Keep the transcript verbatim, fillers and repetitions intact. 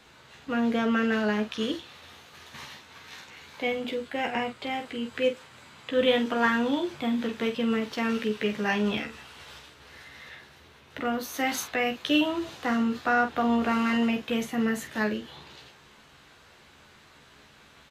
mangga mana lagi. Dan juga ada bibit durian pelangi dan berbagai macam bibit lainnya. Proses packing tanpa pengurangan media sama sekali.